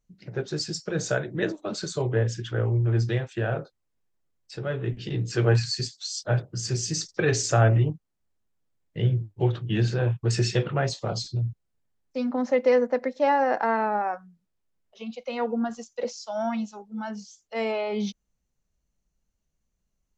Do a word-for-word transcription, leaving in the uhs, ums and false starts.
até para vocês se expressarem. Mesmo quando você souber, se tiver um inglês bem afiado, você vai ver que você vai se, você se expressar ali em português é, vai ser sempre mais fácil, né? Sim, com certeza, até porque a, a, a gente tem algumas expressões, algumas é,